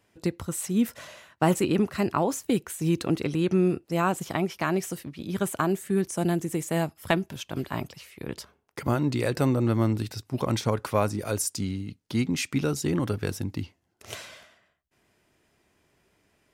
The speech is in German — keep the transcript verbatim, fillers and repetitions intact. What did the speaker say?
depressiv, weil sie eben keinen Ausweg sieht und ihr Leben ja sich eigentlich gar nicht so wie ihres anfühlt, sondern sie sich sehr fremdbestimmt eigentlich fühlt. Kann man die Eltern dann, wenn man sich das Buch anschaut, quasi als die Gegenspieler sehen oder wer sind die?